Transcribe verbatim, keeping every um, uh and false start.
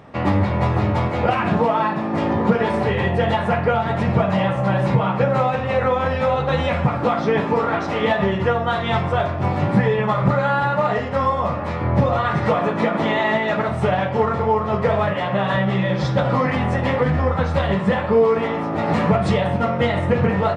Аква, представителя закона, типа местность патрулирую, да их похожие фуражки я видел на немцах в фильмах про войну. Подходят ко мне и братцы курнурну, говорят они, что курить не культурно, что нельзя курить в общественном месте.